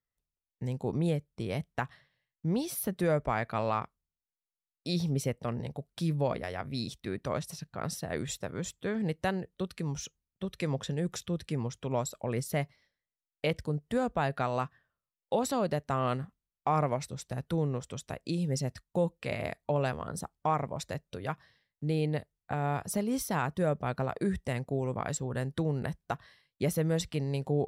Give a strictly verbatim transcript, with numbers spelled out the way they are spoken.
niin kuin miettiä, että missä työpaikalla ihmiset on niin kuin kivoja ja viihtyy toistensa kanssa ja ystävystyy. Niin tämän tutkimus, tutkimuksen yksi tutkimustulos oli se, että kun työpaikalla osoitetaan arvostusta ja tunnustusta, ihmiset kokee olevansa arvostettuja, niin äh, se lisää työpaikalla yhteenkuuluvaisuuden tunnetta ja se myöskin niin kuin